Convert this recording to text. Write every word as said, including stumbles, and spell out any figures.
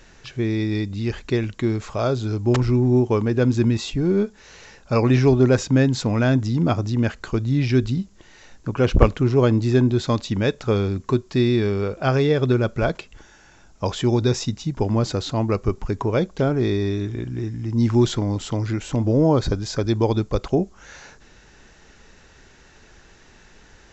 Je vais dire quelques phrases. Bonjour, mesdames et messieurs. Alors, les jours de la semaine sont lundi, mardi, mercredi, jeudi. Donc là, je parle toujours à une dizaine de centimètres, euh, côté euh, arrière de la plaque. Alors, sur Audacity, pour moi, ça semble à peu près correct. Hein. Les, les, les niveaux sont, sont, sont bons, ça, ça déborde pas trop.